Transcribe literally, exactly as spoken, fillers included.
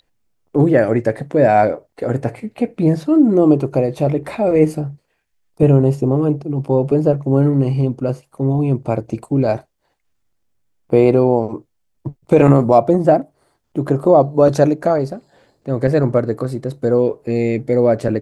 Uy, ahorita que pueda, que ahorita que, que pienso, no me tocaría echarle cabeza, pero en este momento no puedo pensar como en un ejemplo así como bien particular, pero, pero no voy a pensar, yo creo que voy a, voy a echarle cabeza, tengo que hacer un par de cositas, pero, eh, pero voy a echarle